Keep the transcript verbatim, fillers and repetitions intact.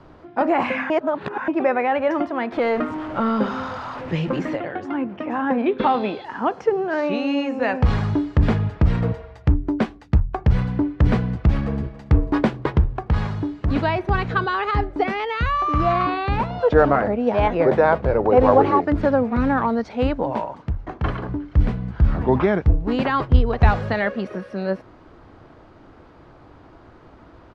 Okay. Thank you, babe. I gotta get home to my kids. Oh, babysitters. Oh my God, you called me out tonight. Jesus. You guys want to come out and have dinner? Yeah. Jeremiah, pretty out here. Put that bed away. Baby, what happened to the runner on the table? I'll go get it. We don't eat without centerpieces in this